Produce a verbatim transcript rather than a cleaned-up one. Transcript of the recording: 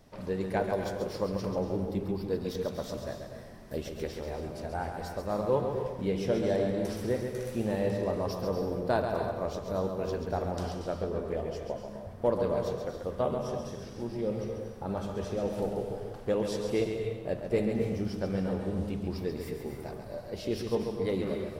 dedicat a les persones amb algun tipus de discapacitat. Això que es realitzarà aquesta tardor i això ja il·lustra quina és la nostra voluntat al presentar-nos a la Ciutat Europea de l'Esport. Port de base per tothom, sense exclusions, amb especial foc pels que tenen justament algun tipus de dificultat. Així és com Lleida